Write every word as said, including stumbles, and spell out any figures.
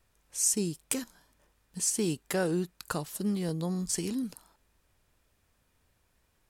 Sike. Vi sika ut kaffen gjennom silen.